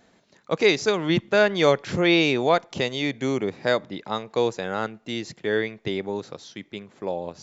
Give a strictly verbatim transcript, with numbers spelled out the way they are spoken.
Okay, so return your tray. What can you do to help the uncles and aunties clearing tables or sweeping floors?